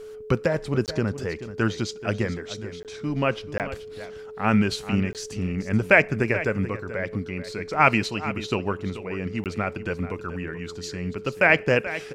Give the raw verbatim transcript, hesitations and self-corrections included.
But that's what it's going to take. There's just, again, there's there's too much depth on this Phoenix team. And the fact that they got Devin Booker back in game six, obviously he was still working his way in. He was not the Devin Booker we are used to seeing. But the fact that